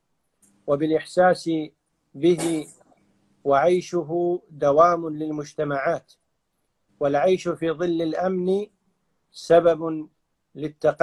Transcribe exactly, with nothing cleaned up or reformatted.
وبالإحساس به، وعيشه دوام للمجتمعات، والعيش في ظل الأمن سبب للتقدم